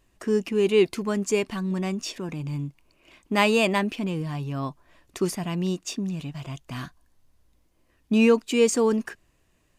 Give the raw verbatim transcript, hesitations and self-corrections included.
그 교회를 두 번째 방문한 칠월에는 나의 남편에 의하여 두 사람이 침례를 받았다. 뉴욕주에서 온 그